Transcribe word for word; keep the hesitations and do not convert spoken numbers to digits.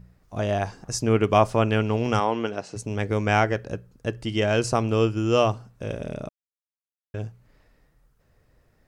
Og ja, altså nu er det bare for at nævne nogle navne, men altså sådan, man kan jo mærke, at, at, at de giver alle sammen noget videre. Øh,